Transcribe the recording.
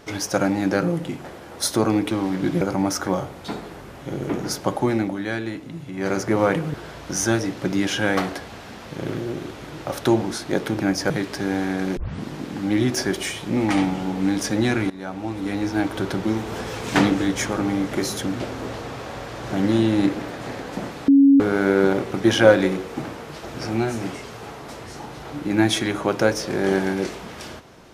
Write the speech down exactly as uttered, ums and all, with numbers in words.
На стороне дороги, в сторону километра Москва. Спокойно гуляли и разговаривали. Сзади подъезжает автобус, и оттуда начинает милиция, ну, милиционеры или ОМОН, я не знаю, кто это был. У них были черные костюмы. Они э, побежали за нами и начали хватать э,